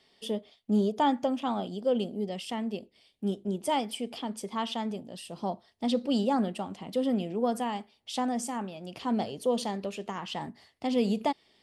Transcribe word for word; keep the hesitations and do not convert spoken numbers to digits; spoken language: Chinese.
就是你一旦登上了一个领域的山顶，你你再去看其他山顶的时候，那是不一样的状态。就是你如果在山的下面，你看每一座山都是大山，但是一旦